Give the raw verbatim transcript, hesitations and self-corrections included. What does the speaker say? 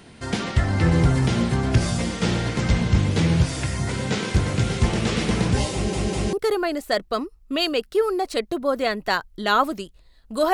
భయంకరమైన సర్పం మేమెక్కి ఉన్న చెట్టుబోదె అంత లావుది.